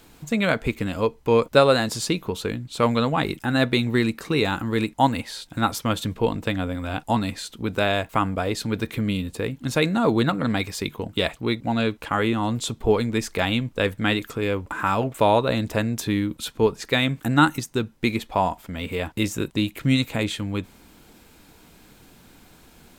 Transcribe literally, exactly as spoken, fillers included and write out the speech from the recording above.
I'm thinking about picking it up, but they'll announce a sequel soon, so I'm going to wait. And they're being really clear and really honest. And that's the most important thing, I think. They're honest with their fan base and with the community and say, no, we're not going to make a sequel yet. We want to carry on supporting this game. They've made it clear how far they intend to support this game. And that is the biggest part for me here, is that the communication with